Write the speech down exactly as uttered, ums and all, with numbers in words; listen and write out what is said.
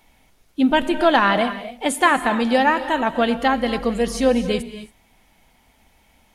In particolare, è stata migliorata la qualità delle conversioni dei